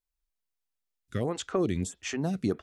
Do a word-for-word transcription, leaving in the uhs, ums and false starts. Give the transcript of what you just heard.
Garland's coatings should not be applied